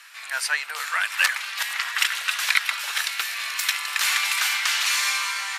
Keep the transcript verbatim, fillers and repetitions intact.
That's how you do it right there.